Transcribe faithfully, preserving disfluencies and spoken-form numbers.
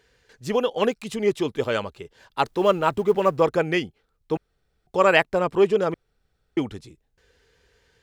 জীবনে অনেক কিছু নিয়ে চলতে হয় আমাকে, আর তোমার নাটুকেপনার দরকার নেই। তোমার করার একটানা প্রয়োজনে আমি উঠেছি।